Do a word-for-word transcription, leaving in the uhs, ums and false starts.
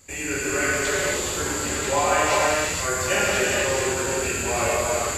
Either direction, thirty feet wide, or ten feet over thirty feet wide.